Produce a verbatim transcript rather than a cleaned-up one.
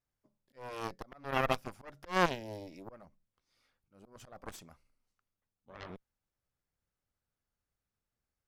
Eh, te mando un abrazo fuerte y, y bueno, nos vemos a la próxima. Vale.